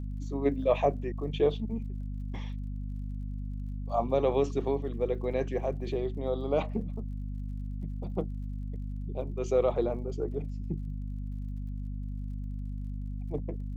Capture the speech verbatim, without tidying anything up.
أسود لو حد يكون شافني. وعمّال أبُص فوق في البلكونات في حد شايفني والّا لأ. الهندسة راح الهندسة جه.